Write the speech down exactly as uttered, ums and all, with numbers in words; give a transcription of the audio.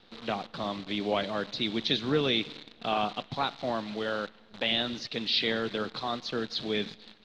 dot com, V Y R T, which is really uh, a platform where bands can share their concerts with